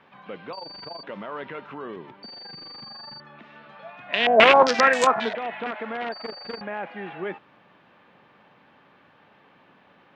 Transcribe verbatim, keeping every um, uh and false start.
The Golf Talk America crew. And hello, everybody. Welcome to Golf Talk America. Tim Matthews with